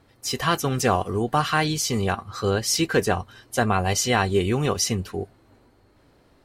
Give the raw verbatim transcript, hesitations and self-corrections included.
其他宗教如巴哈伊信仰和锡克教在马来西亚也拥有信徒。